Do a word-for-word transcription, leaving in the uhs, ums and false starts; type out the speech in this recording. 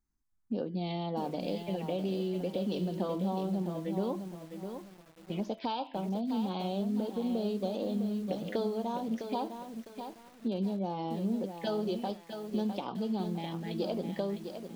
Ví dụ nha là để để đi để trải nghiệm bình thường thôi, xong rồi về nước thì nó sẽ khác, còn nếu như mà em đi muốn đi để em định cư ở đó thì nó sẽ khác. Ví dụ như là muốn định cư thì phải nên chọn cái ngành nào mà dễ định cư.